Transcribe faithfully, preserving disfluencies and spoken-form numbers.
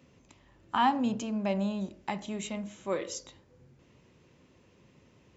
I'm meeting Benny at Yushan first.